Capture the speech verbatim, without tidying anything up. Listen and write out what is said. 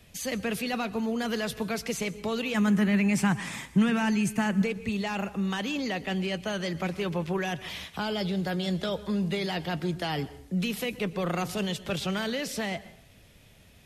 Se perfilaba como una de las pocas que se podría mantener en esa nueva lista de Pilar Marín, la candidata del Partido Popular al Ayuntamiento de la capital. Dice que por razones personales... Eh,